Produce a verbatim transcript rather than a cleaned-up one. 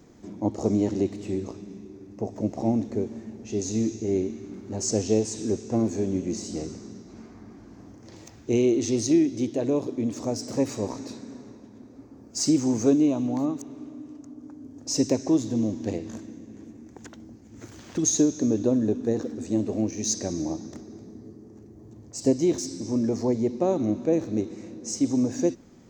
en première lecture pour comprendre que Jésus est la sagesse, le pain venu du ciel. Et Jésus dit alors une phrase très forte. « Si vous venez à moi, c'est à cause de mon Père. Tous ceux que me donne le Père viendront jusqu'à moi. » C'est-à-dire, vous ne le voyez pas, mon Père, mais si vous me faites